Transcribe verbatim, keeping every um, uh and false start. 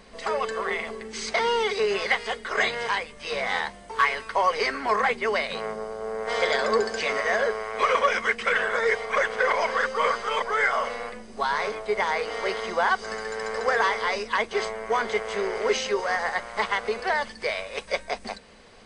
Telegram. Say, that's a great idea. I'll call him right away. Hello, General? Why did I wake you up? Well, I, I, I just wanted to wish you a, a happy birthday.